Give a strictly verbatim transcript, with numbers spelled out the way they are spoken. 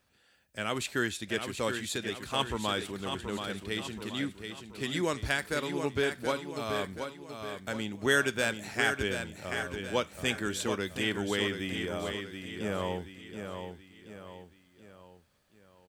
And I was curious to get your thoughts. You said they compromised when there was no temptation. Can you can you unpack that a little bit? What um, I mean, where did that happen? Uh, what thinkers sort of gave away the uh, you know you know.